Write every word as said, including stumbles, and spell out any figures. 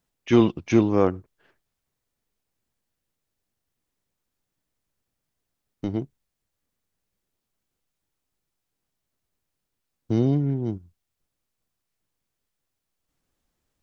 Jules, Jules Verne. Hı hı. Hmm.